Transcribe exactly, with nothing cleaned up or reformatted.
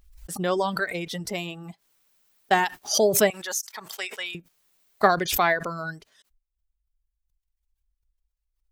is no longer agenting. That whole thing just completely garbage fire burned.